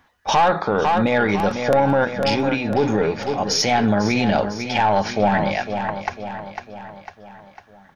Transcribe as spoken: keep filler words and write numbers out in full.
Parker married the former Judy Woodruff of San Marino, California.